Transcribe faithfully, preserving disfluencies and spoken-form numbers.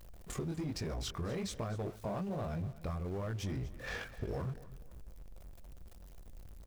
For the details, grace bible online dot org or